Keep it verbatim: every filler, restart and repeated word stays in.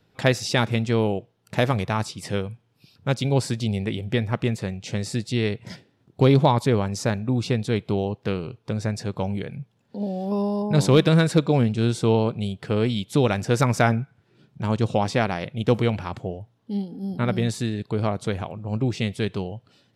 开始夏天就开放给大家骑车。那经过十几年的演变，它变成全世界规划最完善、路线最多的登山车公园。哦，那所谓登山车公园，就是说你可以坐缆车上山，然后就滑下来，你都不用爬坡。嗯嗯，那那边是规划的最好，然后路线也最多。